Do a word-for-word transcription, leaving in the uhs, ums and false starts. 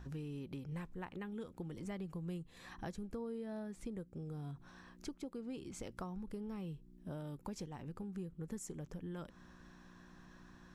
về để nạp lại năng lượng cùng với lại gia đình của mình. À, chúng tôi uh, xin được uh, chúc cho quý vị sẽ có một cái ngày uh, quay trở lại với công việc nó thật sự là thuận lợi.